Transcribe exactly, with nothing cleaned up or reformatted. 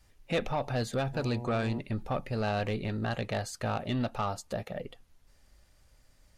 Hip hop has rapidly grown in popularity in Madagascar in the past decade.